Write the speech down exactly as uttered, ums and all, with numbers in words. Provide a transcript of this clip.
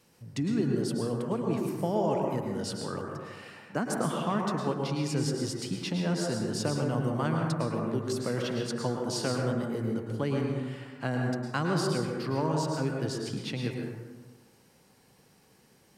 do in this world? What are we for in this world? That's the heart of what Jesus is teaching us in the Sermon on the Mount, or in Luke's version it's called the Sermon in the Plain. And Alistair draws out this teaching of